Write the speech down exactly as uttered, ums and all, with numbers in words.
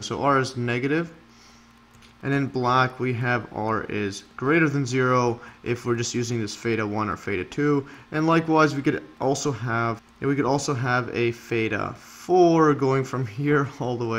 So R is negative. And in black we have R is greater than zero if we're just using this theta one or theta two. And likewise we could also have we could also have a theta four going from here all the way